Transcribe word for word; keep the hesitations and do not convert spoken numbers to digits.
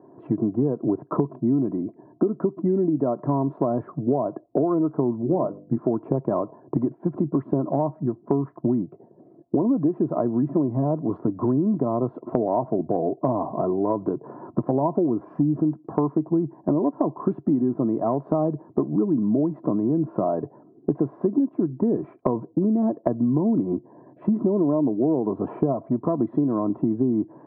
you can get with Cook Unity. Go to cookunity.com slash what or enter code what before checkout to get fifty percent off your first week. One of the dishes I recently had was the Green Goddess Falafel Bowl. Oh, I loved it. The falafel was seasoned perfectly, and I love how crispy it is on the outside, but really moist on the inside. It's a signature dish of Einat Admoni. She's known around the world as a chef. You've probably seen her on T V.